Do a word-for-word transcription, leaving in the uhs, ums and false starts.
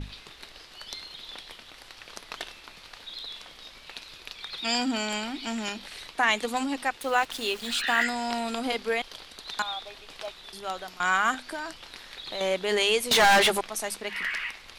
Uhum, uhum. Tá, então vamos recapitular aqui. A gente está no, no rebrand da identidade visual da marca. É, beleza, já, já vou passar isso para aqui.